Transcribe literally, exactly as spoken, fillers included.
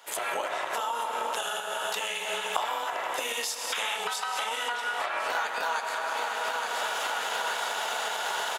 What? All the day, all these games end. Knock, knock.